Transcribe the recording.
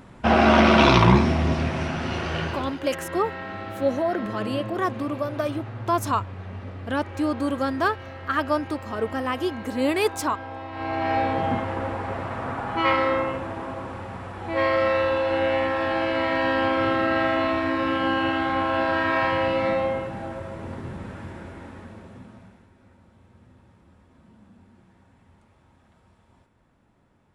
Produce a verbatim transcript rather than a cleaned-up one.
कम्प्लेक्सको फोहोर भरिएको र दुर्गन्धयुक्त छ र त्यो दुर्गन्ध आगन्तुकहरूका लागि घृणित छ।